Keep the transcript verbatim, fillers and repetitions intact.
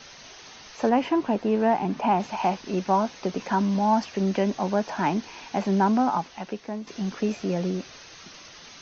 Selection criteria and tests have evolved to become more stringent over time as the number of applicants increase yearly.